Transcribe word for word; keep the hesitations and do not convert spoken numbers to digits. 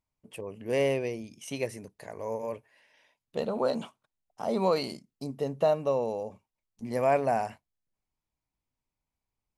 mucho llueve y sigue haciendo calor, pero bueno, ahí voy intentando llevarla